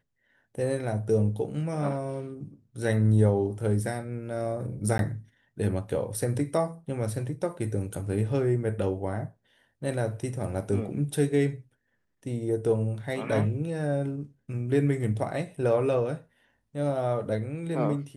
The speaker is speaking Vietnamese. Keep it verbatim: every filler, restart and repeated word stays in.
Thế nên là Tường cũng ờ, dành nhiều thời gian ờ, rảnh để mà kiểu xem TikTok, nhưng mà xem TikTok thì Tường cảm thấy hơi mệt đầu quá, nên là thi thoảng là Tường Ừ. cũng chơi game. Thì Tường hay Ờ hả. đánh ờ, Liên minh huyền thoại ấy, LOL ấy, nhưng mà đánh Liên Ờ. minh